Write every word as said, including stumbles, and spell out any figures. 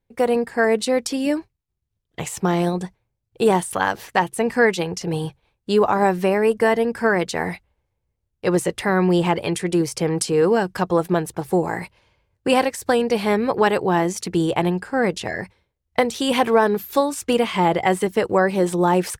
a good encourager to you?" I smiled. "Yes, love, that's encouraging to me. You are a very good encourager." It was a term we had introduced him to a couple of months before. We had explained to him what it was to be an encourager, and he had run full speed ahead as if it were his life's